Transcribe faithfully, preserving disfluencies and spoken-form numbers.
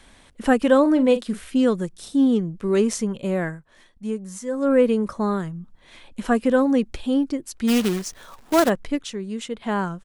If I could only make you feel the keen, bracing air, the exhilarating climb, if I could only paint its beauties, what a picture you should have.